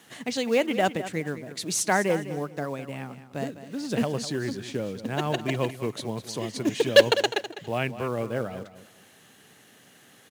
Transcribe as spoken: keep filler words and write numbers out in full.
Actually, we ended up at Trader Vic's. We started and worked our way down. But this is a hella series of shows. Now Lee Ho Fuchs won't sponsor the show. Blind Burrow, they're out.